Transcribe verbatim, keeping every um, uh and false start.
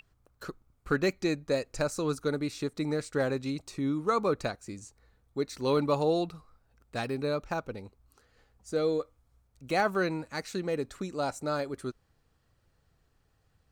c- predicted that Tesla was going to be shifting their strategy to robo-taxis, which, lo and behold, that ended up happening. So Gavin actually made a tweet last night, which was